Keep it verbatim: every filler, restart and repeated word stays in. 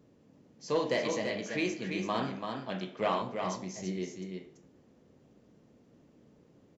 So there is an increase in demand on the ground as we see it.